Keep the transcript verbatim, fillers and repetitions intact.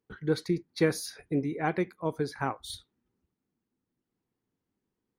dusty chests in the attic of his house.